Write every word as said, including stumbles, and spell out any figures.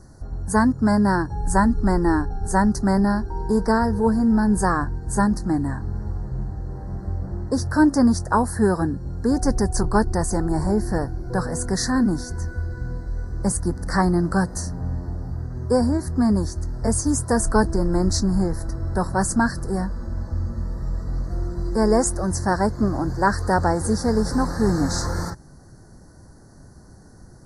Sandmänner, Sandmänner, Sandmänner, egal wohin man sah, Sandmänner. Ich konnte nicht aufhören, betete zu Gott, dass er mir helfe, doch es geschah nicht. Es gibt keinen Gott. Er hilft mir nicht, es hieß, dass Gott den Menschen hilft, doch was macht er? Er lässt uns verrecken und lacht dabei sicherlich noch höhnisch.